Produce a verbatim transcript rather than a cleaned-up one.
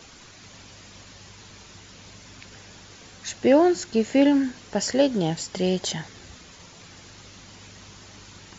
шпионский фильм последняя встреча